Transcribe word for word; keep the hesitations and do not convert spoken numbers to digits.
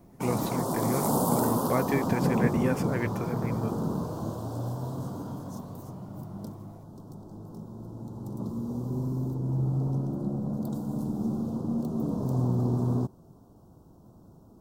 claustro interior con un patio y tres galerías abiertas al mismo.